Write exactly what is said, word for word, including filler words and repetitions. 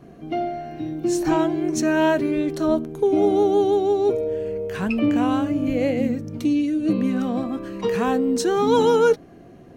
상자를 덮고 강가에 띄우며 간절